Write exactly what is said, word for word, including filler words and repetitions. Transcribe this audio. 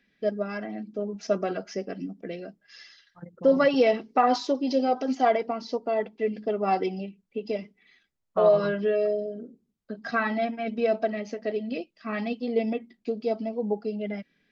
करवा रहे हैं तो सब अलग से करना पड़ेगा। तो वही है, पाँच सौ की जगह अपन साढ़े पाँच सौ कार्ड प्रिंट करवा देंगे, ठीक है। हाँ और खाने में भी अपन ऐसा करेंगे, खाने की लिमिट क्योंकि अपने को बुकिंग के टाइम